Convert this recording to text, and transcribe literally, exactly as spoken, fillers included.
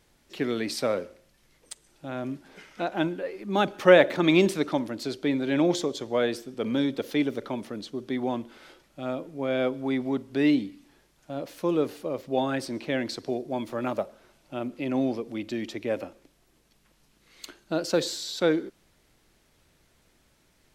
particularly so. Um, and my prayer coming into the conference has been that in all sorts of ways that the mood, the feel of the conference would be one uh, where we would be uh, full of, of wise and caring support one for another um, in all that we do together. Uh, so, so